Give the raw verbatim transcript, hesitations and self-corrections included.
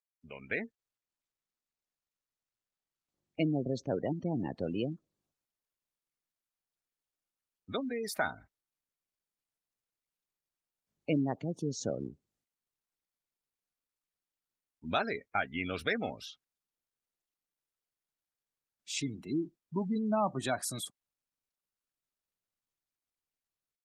¿Dónde? En el restaurante Anatolia. ¿Dónde está? En la calle Sol. Vale, allí nos vemos. Şimdi bugün ne yapacaksın?